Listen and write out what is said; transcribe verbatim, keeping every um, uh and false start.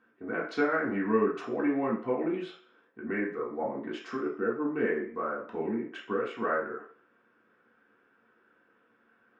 In that time, he rode twenty-one ponies and made the longest trip ever made by a Pony Express rider.